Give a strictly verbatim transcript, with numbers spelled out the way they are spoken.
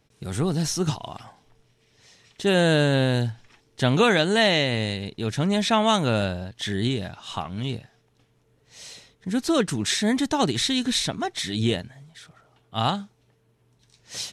有时候我在思考啊，这整个人类有成千上万个职业行业，你说做主持人这到底是一个什么职业呢？你说说啊？